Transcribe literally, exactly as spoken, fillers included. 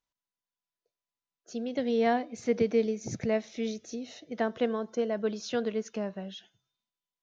Timidria essaie d'aider les esclaves fugitifs et d'implémenter l'abolition de l'esclavage.